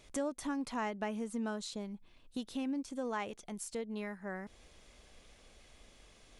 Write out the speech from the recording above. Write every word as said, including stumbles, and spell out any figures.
Still tongue-tied by his emotion, he came into the light and stood near her.